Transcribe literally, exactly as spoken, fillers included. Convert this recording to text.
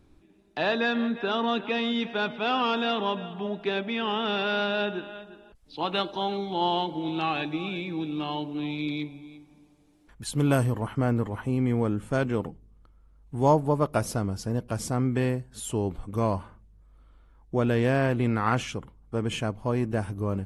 ألم تر كيف فعل ربك بعاد صدق الله العلي العظيم. بسم الله الرحمن الرحیم. والفجر. واو واو قسم است، یعنی قسم به صبحگاه. و لیال عشر، و به شبهای دهگانه.